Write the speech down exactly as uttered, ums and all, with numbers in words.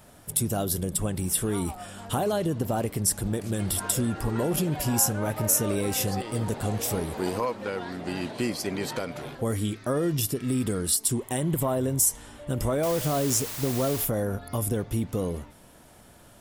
two thousand twenty-three highlighted the Vatican's commitment to promoting peace and reconciliation in the country. We hope there will be peace in this country. Where he urged leaders to end violence and prioritise the welfare of their people.